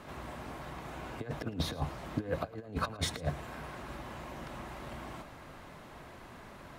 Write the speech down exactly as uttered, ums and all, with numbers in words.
やってるんですよ。で間にかまして